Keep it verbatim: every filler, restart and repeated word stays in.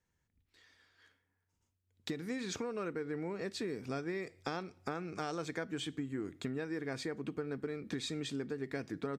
Κερδίζεις χρόνο, ρε παιδί μου, έτσι. Δηλαδή, αν, αν άλλαζε κάποιο σι πι γιου και μια διεργασία που του παίρνε πριν τρία και μισό λεπτά και κάτι, τώρα